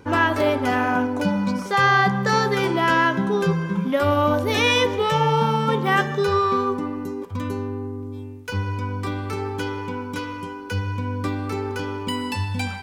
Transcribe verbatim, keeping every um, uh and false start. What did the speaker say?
Madre Naku, Sato de Naku, no demo Naku.